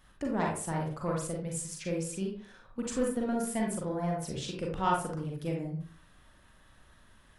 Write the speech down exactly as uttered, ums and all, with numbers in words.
"The right side, of course," said Missus Tracy, which was the most sensible answer she could possibly have given.